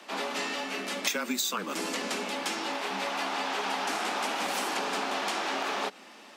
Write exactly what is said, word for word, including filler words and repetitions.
Xavi Simon.